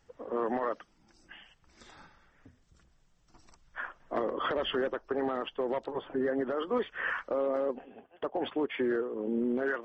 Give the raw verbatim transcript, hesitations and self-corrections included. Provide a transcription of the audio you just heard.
Мурат. Хорошо, я так понимаю, что вопроса я не дождусь. В таком случае, наверное,